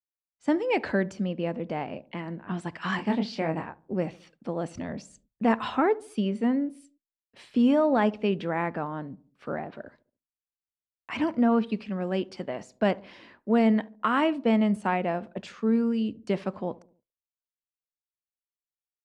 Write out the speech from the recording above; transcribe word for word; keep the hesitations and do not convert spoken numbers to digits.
Something occurred to me the other day, and I was like, oh, I got to share that with the listeners. That hard seasons feel like they drag on forever. I don't know if you can relate to this, but when I've been inside of a truly difficult